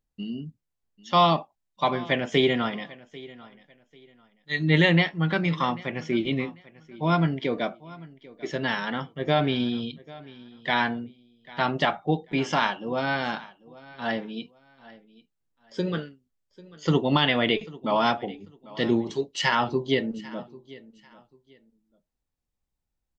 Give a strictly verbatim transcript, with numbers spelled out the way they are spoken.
ชอบความเป็นแฟนตาซีหน่อยๆเนี่ยในในเรื่องเนี้ยมันก็มีความแฟนตาซีนิดนึงเพราะว่ามันเกี่ยวกับปริศนาเนาะแล้วก็มีการตามจับพวกปีศาจหรือว่าอะไรแบบนี้ซึ่งมันสนุกมากๆในวัยเด็กแบบว่าผมจะดูทุกเช้าทุกเย็นแบบ